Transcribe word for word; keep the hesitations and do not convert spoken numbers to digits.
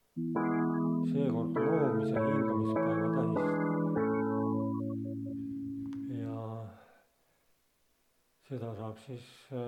seekord loomise hingamispäeva tähistame. Ja seda saab siis